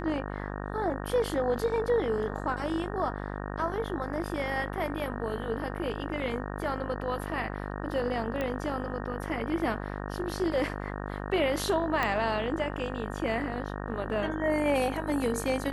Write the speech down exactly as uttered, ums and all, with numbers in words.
对，啊，确实，我之前就有怀疑过啊，为什么那些探店博主他可以一个人叫那么多菜，或者两个人叫那么多菜，就想是不是被人收买了，人家给你钱还是什么的。对，他们有些就